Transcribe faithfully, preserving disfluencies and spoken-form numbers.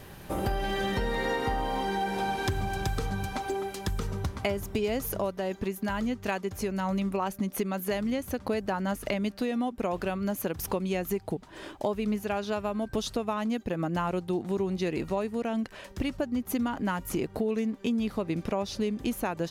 S B S odaje priznanje tradicionalnim vlasnicima zemlje sa koje danas emitujemo program na srpskom jeziku. Ovim izražavamo poštovanje prema narodu Vurundjeri Vojvurang, pripadnicima nacije Kulin i njihovim prošlim i sadašnjim